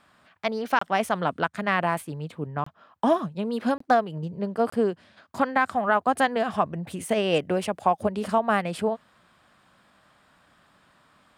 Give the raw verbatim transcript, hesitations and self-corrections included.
อันนี้ฝากไว้สำหรับลัคนาราศีมิถุนเนาะอ้อยังมีเพิ่มเติมอีกนิดนึงก็คือคนรักของเราก็จะเนื้อหอมเป็นพิเศษโดยเฉพาะคนที่เข้ามาในช่วง